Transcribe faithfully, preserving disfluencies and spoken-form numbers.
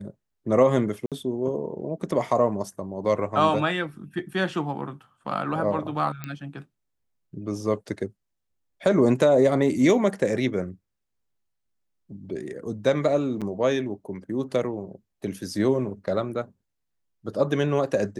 نراهن بفلوس و- وممكن تبقى حرام اصلا موضوع الرهان اه، ده. ما هي في- فيها شبهة برضه، فالواحد برضه اه بعد عشان كده. بالظبط كده. حلو. انت يعني يومك تقريبا ب- قدام بقى الموبايل والكمبيوتر والتلفزيون والكلام ده، بتقضي منه وقت قد